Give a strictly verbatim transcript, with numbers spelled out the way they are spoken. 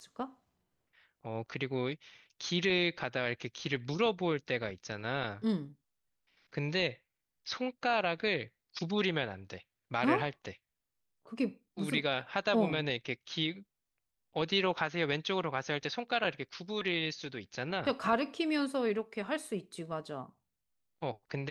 수가? 어, 그리고 길을 가다가 이렇게 길을 물어볼 때가 있잖아. 응. 근데 손가락을 구부리면 안 돼. 말을 할 어? 때. 그게 무슨, 우리가 하다 어. 보면은 이렇게 기, 어디로 가세요? 왼쪽으로 가세요? 할 때 손가락 이렇게 구부릴 수도 있잖아. 그냥 가리키면서 이렇게 할 수 있지, 맞아. 어, 근데